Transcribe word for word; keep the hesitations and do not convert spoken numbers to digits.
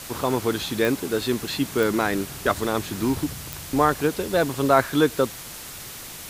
programma voor de studenten. Dat is in principe mijn ja, voornaamste doelgroep. Mark Rutte, we hebben vandaag geluk dat